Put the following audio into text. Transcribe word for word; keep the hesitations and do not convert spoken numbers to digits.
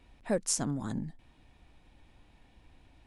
hurt someone.